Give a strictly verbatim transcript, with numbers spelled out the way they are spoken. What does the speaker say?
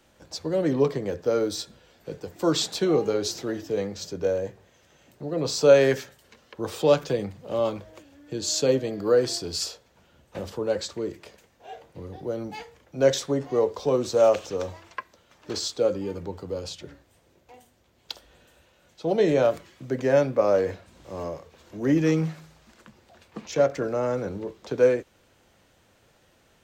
And so we're going to be looking at those, at the first two of those three things today. And we're going to save reflecting on his saving graces uh, for next week. When next week we'll close out uh, this study of the book of Esther. So let me uh, begin by uh, reading chapter nine, and today